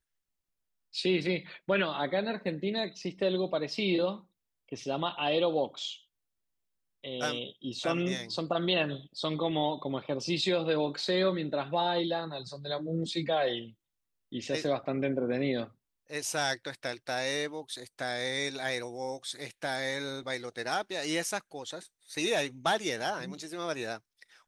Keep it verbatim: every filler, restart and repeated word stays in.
Sí, sí. Bueno, acá en Argentina existe algo parecido que se llama Aerobox. Tam- Eh, y son, También. son también, son como, como ejercicios de boxeo mientras bailan al son de la música y, y se hace Eh, bastante entretenido. exacto, está el Taebox, está el Aerobox, está el bailoterapia y esas cosas. Sí, hay variedad, hay muchísima variedad.